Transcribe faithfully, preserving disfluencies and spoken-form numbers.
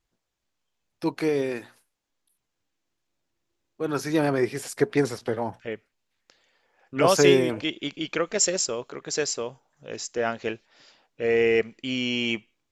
Tú que, bueno, sí, ya me dijiste qué piensas, pero Eh, no no, sí, sé. y, y- y creo que es eso, creo que es eso, este Ángel. Eh, y